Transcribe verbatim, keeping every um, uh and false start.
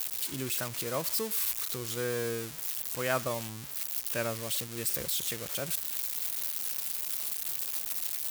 iluś tam kierowców, którzy pojadą teraz właśnie dwudziestego trzeciego czerwca.